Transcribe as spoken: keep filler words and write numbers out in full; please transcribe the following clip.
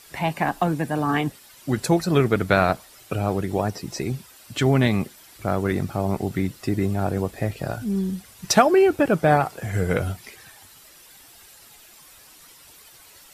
Packer over the line. We've talked a little bit about Rawiri Waititi. Joining Rawiri in Parliament will be Debbie Ngarewa-Packer. Mm. Tell me a bit about her.